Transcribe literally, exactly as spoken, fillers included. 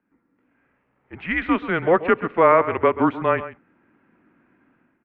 And Jesus in Mark chapter five and about verse nine,